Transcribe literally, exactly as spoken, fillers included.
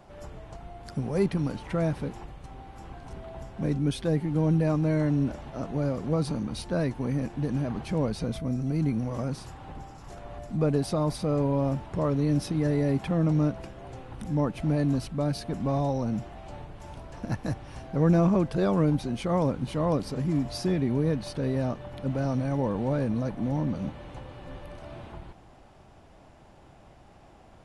Way too much traffic. Made the mistake of going down there, and uh, well, it wasn't a mistake. We had, didn't have a choice. That's when the meeting was. But it's also uh, part of the N C double A tournament, March Madness basketball, and there were no hotel rooms in Charlotte. And Charlotte's a huge city. We had to stay out about an hour away in Lake Norman.